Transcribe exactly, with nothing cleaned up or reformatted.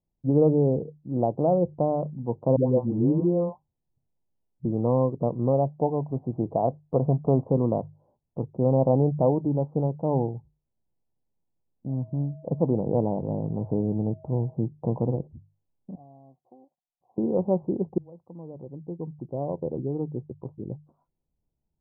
Yo creo que la clave está buscar el equilibrio y no, ta- no tampoco crucificar, por ejemplo, el celular, porque es una herramienta útil al fin y al cabo. Ujú, eso opino yo, la verdad, no sé qué opinas tú, si concordáis. Ah, sí. Sí, o sea, sí, es que igual como de repente complicado, pero yo creo que sí es posible.